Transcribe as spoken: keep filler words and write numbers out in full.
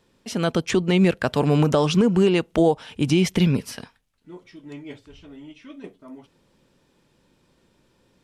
этот чудный мир, к которому мы должны были по идее стремиться. Ну, чудный мир совершенно не чудный, потому что